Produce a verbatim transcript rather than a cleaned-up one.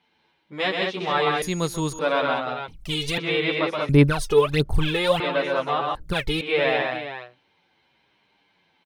मैं किश मायूसी मसूस करा ना की जे मेरे पसंदीदा स्टोर दे खु'ल्ले होने दा समां घटी गेआ ऐ।